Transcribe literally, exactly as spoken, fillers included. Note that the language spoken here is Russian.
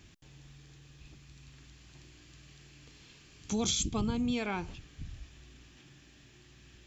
порш панамера